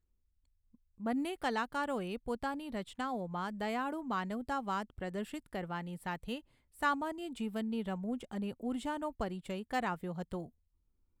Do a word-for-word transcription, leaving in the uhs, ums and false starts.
બંને કલાકારોએ પોતાની રચનાઓમાં દયાળુ માનવતાવાદ પ્રદર્શિત કરવાની સાથે સામાન્ય જીવનની રમૂજ અને ઊર્જાનો પરિચય કરાવ્યો હતો.